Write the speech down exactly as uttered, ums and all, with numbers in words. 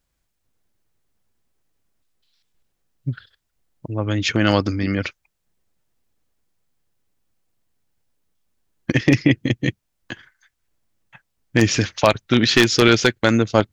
Valla ben hiç oynamadım, bilmiyorum. Neyse, farklı bir şey soruyorsak ben de farklı